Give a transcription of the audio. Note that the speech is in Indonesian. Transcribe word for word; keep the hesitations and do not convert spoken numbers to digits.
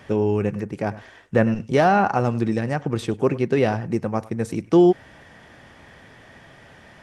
Tuh, dan ketika dan ya alhamdulillahnya aku bersyukur gitu ya di tempat fitness itu